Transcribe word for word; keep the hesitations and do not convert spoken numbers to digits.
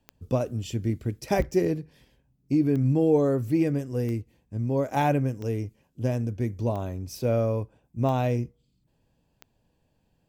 The button should be protected even more vehemently and more adamantly than the big blind. So my